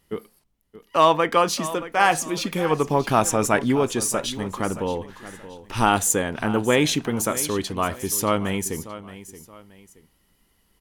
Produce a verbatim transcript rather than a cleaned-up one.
Oh my god, she's oh the best. God, when she came best. on the podcast, I was like, you are just such an incredible person. And the way she brings that story to life is so amazing.